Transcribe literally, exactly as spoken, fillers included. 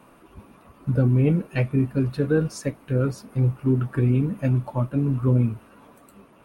The main agricultural sectors include grain and cotton growing.